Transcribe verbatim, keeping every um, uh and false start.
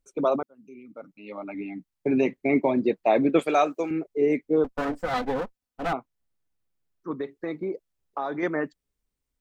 उसके बाद में कंटिन्यू करते हैं ये वाला गेम, फिर देखते हैं कौन जीतता है। अभी तो फिलहाल तुम एक पॉइंट से आगे हो, है ना? तो देखते हैं कि आगे मैच